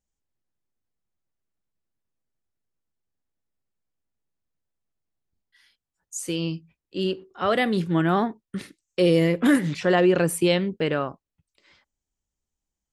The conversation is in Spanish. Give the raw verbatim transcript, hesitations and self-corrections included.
Sí, y ahora mismo, ¿no? Eh, yo la vi recién, pero